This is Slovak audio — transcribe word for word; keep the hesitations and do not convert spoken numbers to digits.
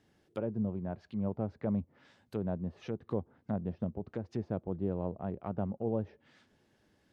pred novinárskymi otázkami. To je na dnes všetko. Na dnešnom podcaste sa podielal aj Adam Oleš.